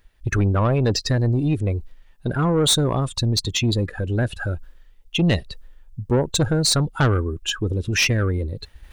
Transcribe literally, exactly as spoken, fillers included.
Between nine and ten in the evening, an hour or so after Mister Cheesacre had left her, Jeanette brought to her some arrowroot with a little sherry in it,